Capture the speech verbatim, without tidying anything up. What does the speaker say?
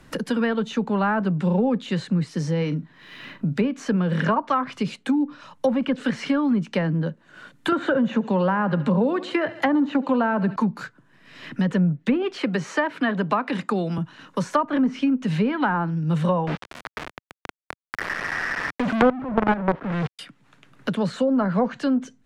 Terwijl het chocoladebroodjes moesten zijn, beet ze me ratachtig toe of ik het verschil niet kende tussen een chocoladebroodje en een chocoladekoek. Met een beetje besef naar de bakker komen, was dat er misschien te veel aan, mevrouw. Ik mompelde naar me terug. Het was zondagochtend